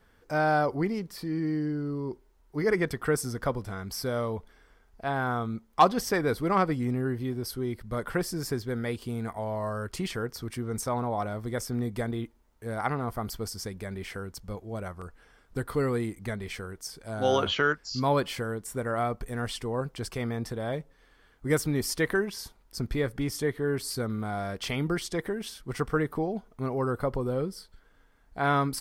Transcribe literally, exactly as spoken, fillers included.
Uh, we need to we got to get to Chris's a couple times. So um, I'll just say this: we don't have a uni review this week, but Chris's has been making our T-shirts, which we've been selling a lot of. We got some new Gundy. Uh, I don't know if I'm supposed to say Gundy shirts, but whatever. They're clearly Gundy shirts. Uh, mullet shirts. Mullet shirts that are up in our store. Just came in today. We got some new stickers, some P F B stickers, some uh, chamber stickers, which are pretty cool. I'm going to order a couple of those. Um,